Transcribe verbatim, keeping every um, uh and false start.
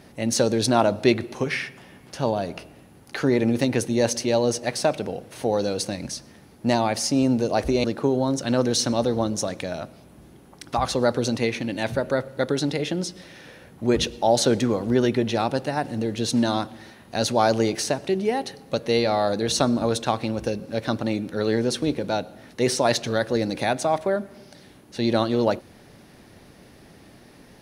And so there's not a big push to like create a new thing because the S T L is acceptable for those things. Now I've seen that like the really cool ones. I know there's some other ones like uh, voxel representation and F rep rep representations, which also do a really good job at that, and they're just not as widely accepted yet. But they are. There's some. I was talking with a, a company earlier this week about they slice directly in the C A D software, so you don't. You'll like.